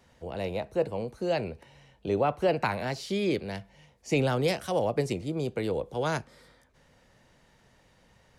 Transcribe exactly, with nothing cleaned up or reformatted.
อะไรเงี้ยเพื่อนของเพื่อนหรือว่าเพื่อนต่างอาชีพนะสิ่งเหล่านี้เขาบอกว่าเป็นสิ่งที่มีประโยชน์เพราะว่า